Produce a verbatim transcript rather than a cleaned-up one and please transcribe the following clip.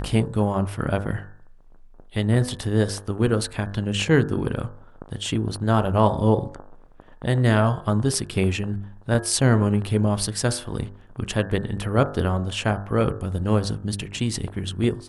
can't go on forever. In answer to this, the widow's captain assured the widow that she was not at all old. And now, on this occasion, that ceremony came off successfully, which had been interrupted on the Shap Road by the noise of Mister Cheesacre's wheels.